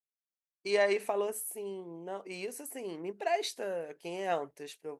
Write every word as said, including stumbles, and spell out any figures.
E aí falou assim: "Não", e isso assim: "Me empresta quinhentos pra eu